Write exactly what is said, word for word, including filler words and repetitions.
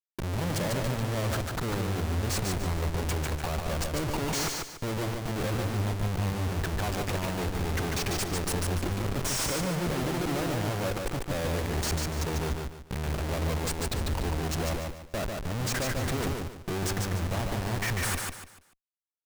But I'm just tracking through.